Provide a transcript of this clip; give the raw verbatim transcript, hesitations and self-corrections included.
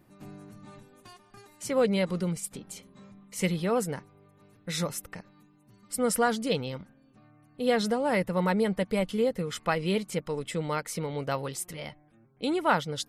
Сегодня я буду мстить. Серьезно? Жестко. С наслаждением. Я ждала этого момента пять лет, и уж поверьте, получу максимум удовольствия. И не важно, что